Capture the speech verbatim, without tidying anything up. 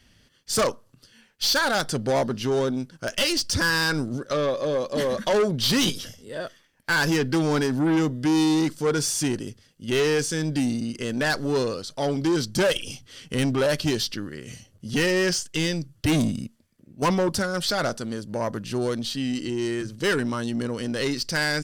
So, shout out to Barbara Jordan, an H-Time uh, uh, uh, O G. Yep. Out here doing it real big for the city. Yes, indeed. And that was on this day in Black history. Yes, indeed. One more time, shout out to Miss Barbara Jordan. She is very monumental in the H-Times.